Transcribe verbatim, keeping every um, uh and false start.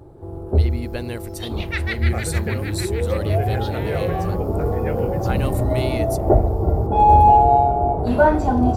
Maybe you've been there for ten years. Maybe you're just someone who's, who's already a veteran of the game. I know for me, it's... 이번 정리